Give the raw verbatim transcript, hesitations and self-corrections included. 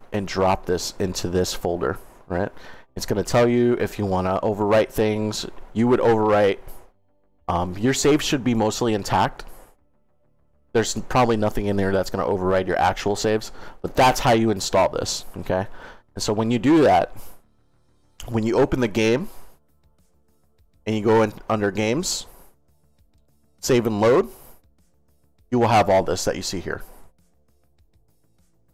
and drop this into this folder, right? It's going to tell you if you want to overwrite things. You would overwrite. Um, your save should be mostly intact. There's probably nothing in there that's going to overwrite your actual saves, but that's how you install this, okay? And so when you do that, when you open the game and you go in under games, save and load, you will have all this that you see here.